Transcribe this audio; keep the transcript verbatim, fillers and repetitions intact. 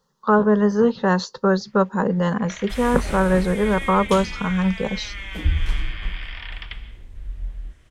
قابل ذکر است بازی با پدیده نزدیک است و بزودی به غار باز خواهند گشت.